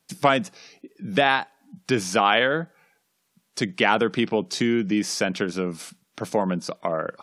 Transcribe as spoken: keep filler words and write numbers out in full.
finds that desire to gather people to these centers of performance art